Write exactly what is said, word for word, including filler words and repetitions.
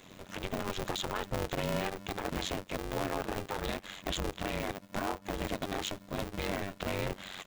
Tenemos un caso más de un trailer que parece ser que, bueno, rentable. Es un trailer pro, es decir, que no se puede ver el trailer